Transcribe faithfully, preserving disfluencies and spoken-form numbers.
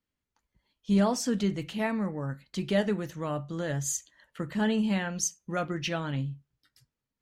He also did the camera work, together with Rob Bliss, for Cunningham's "Rubber Johnny".